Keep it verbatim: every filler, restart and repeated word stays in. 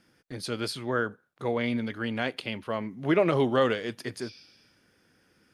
And so this is where Gawain and the Green Knight came from. We don't know who wrote it. it it's a